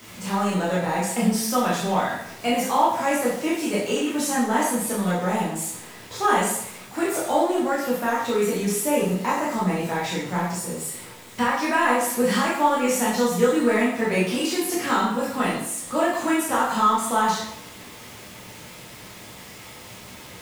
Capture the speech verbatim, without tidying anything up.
Italian leather bags, and so much more. And it's all priced at fifty to eighty percent less than similar brands. Plus, Quince only works with factories that use safe and ethical manufacturing practices. Pack your bags with high-quality essentials you'll be wearing for vacations to come with Quince. Go to quince dot com slash